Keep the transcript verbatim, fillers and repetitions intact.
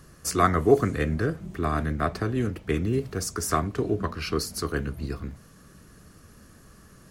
Das lange Wochenende planen Natalie und Benny, das gesamte Obergeschoss zu renovieren.